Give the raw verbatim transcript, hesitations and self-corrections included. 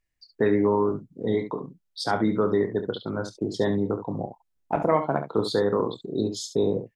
te digo, he con- sabido de, de personas que se han ido como a trabajar a cruceros, este,